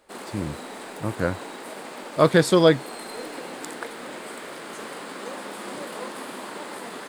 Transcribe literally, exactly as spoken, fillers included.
Team. Okay. Okay, so, like